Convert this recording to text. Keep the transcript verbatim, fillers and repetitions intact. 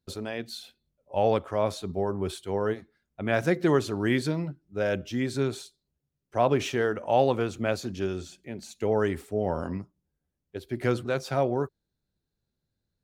resonates all across the board with story. I mean, I think there was a reason that Jesus probably shared all of his messages in story form. It's because that's how we're